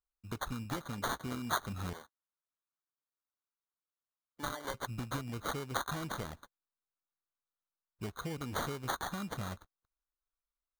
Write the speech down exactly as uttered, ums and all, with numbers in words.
between different streams from here. Now let's begin with service contract. Recording service contract.